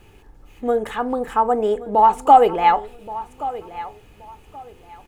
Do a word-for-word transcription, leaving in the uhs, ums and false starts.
มึงคะมึงคะวันนี้บอสก็อีกแล้วบอสก็อีกแล้ว